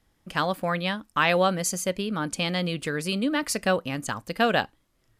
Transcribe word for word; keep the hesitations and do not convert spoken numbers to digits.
California, Iowa, Mississippi, Montana, New Jersey, New Mexico, and South Dakota.